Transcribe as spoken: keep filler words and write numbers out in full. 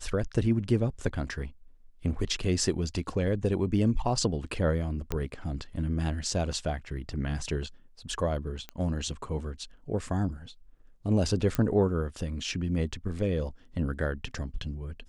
threat that he would give up the country, in which case it was declared that it would be impossible to carry on the brake hunt in a manner satisfactory to masters, subscribers, owners of coverts, or farmers, unless a different order of things should be made to prevail in regard to Trumpeton Wood.